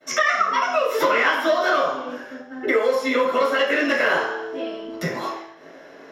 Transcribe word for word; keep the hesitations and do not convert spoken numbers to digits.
力が離れていく。そりゃそうだろ。両親を殺されてるんだから。でも